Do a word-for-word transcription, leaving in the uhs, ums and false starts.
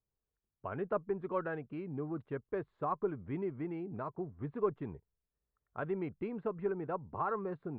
పని తప్పించుకోవడానికి నువ్వు చెప్పే సాకులు విని విని నాకు విసుగొచ్చింది. అది మీ టీం సభ్యుల మీద భారం వేస్తుంది.